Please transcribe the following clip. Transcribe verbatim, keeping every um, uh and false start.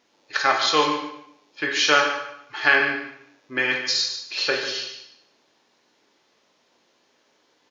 uchafswm, ffiwsia, mhen, met, lleill.